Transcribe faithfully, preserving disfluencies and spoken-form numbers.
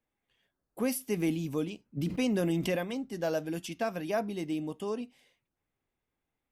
Queste velivoli dipendono interamente dalla velocità variabile dei motori